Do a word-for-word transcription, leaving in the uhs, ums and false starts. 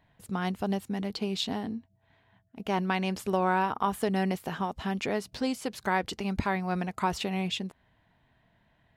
It's mindfulness meditation. Again, my name's Laura, also known as the Health Huntress. Please subscribe to the Empowering Women Across Generations.